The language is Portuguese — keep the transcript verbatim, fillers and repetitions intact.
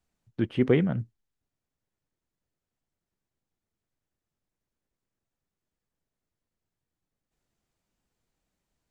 do tipo aí, mano?